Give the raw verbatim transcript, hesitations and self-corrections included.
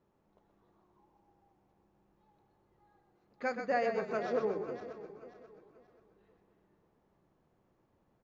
Когда его сожрут?